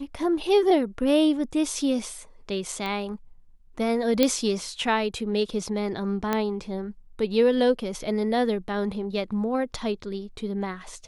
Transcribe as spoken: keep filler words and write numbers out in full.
"Come hither, brave Odysseus," they sang. Then Odysseus tried to make his men unbind him, but Eurylochus and another bound him yet more tightly to the mast.